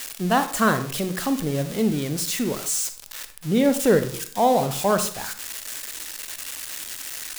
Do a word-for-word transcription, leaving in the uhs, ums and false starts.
In that time came a company of Indians to us, near thirty, all on horseback.